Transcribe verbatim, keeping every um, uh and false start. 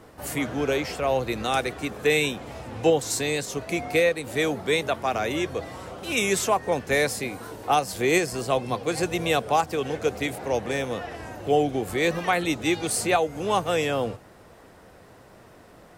Figura extraordinária, que tem bom senso, que querem ver o bem da Paraíba, e isso acontece às vezes, alguma coisa. De minha parte eu nunca tive problema com o governo, mas lhe digo, se algum arranhão